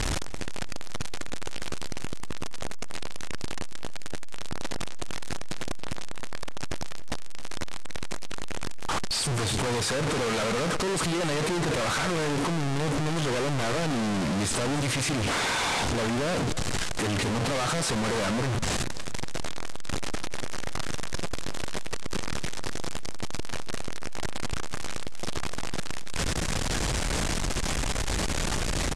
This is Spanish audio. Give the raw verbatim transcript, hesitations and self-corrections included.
Pues puede ser, pero la verdad todos los que llegan allá tienen que trabajar, ¿no? Como no, no nos regalan nada y, y está bien difícil la vida. El que no trabaja se muere de hambre.